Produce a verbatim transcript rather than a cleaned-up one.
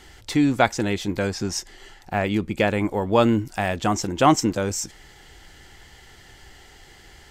two vaccination doses uh, you'll be getting, or one uh, Johnson and Johnson dose.